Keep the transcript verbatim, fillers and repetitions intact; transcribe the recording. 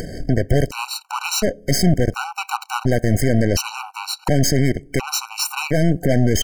deportes. Es importante captar la atención de los oyentes, conseguir que no se distraigan cuando